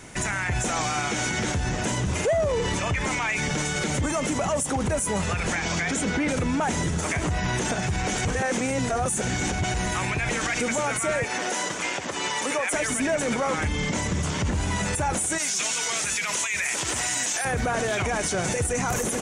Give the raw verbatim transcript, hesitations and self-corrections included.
Time, so, uh, woo! Don't give him a mic. We're gonna keep it old school with this one. Let him rap, okay? Just a beat of the mic. Okay. Yeah, me and Nelson. Um, whenever you're ready, Devontae. We're gonna touch this million, bro. Top six. Show the world that you don't play that. Everybody, I got ya. They say how this is.